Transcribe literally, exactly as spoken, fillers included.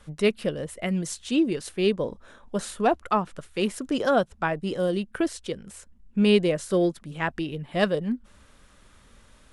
ridiculous and mischievous fable was swept off the face of the earth by the early Christians. May their souls be happy in heaven.